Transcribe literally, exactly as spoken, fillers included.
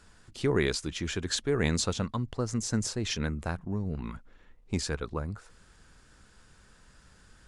"Curious that you should experience such an unpleasant sensation in that room," he said at length.